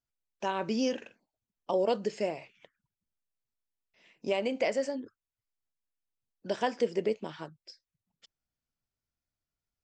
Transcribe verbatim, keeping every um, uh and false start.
تعبير أو رَد فعل. يعني أنت أساسًا دخلت في debate مع حد